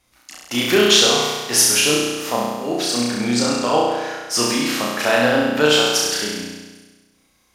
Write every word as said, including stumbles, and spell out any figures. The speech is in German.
Die Wirtschaft ist bestimmt vom Obst- und Gemüseanbau sowie von kleineren Wirtschaftsbetrieben.